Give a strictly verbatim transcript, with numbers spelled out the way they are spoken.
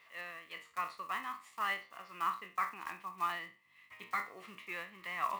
äh, jetzt gerade zur Weihnachtszeit, also nach dem Backen einfach mal die Backofentür hinterher offen